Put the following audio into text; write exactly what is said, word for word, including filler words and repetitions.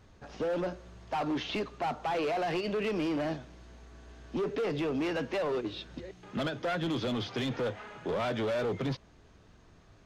samba, tava o Chico, papai e ela rindo de mim, né? E eu perdi o medo até hoje. Na metade dos anos trinta, o rádio era o principal